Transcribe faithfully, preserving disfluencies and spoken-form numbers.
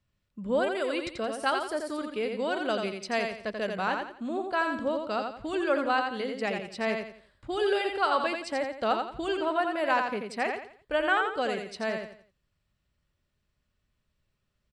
भोर में उठि कऽ साउस ससुर के गोर लगैत छथि, तकर बाद मुँह कान धो कऽ फूल लोढ़बाक लेल जाइत छथि। फूल लोढ़ि कऽ अबैत छथि तऽ फूल भवन में राखैत छथि, प्रणाम करैत छथि।